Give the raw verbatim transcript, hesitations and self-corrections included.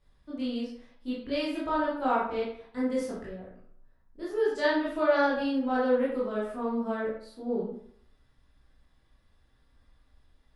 these, he placed upon a carpet and disappeared. This was done before Aladdin's mother recovered from her swoon.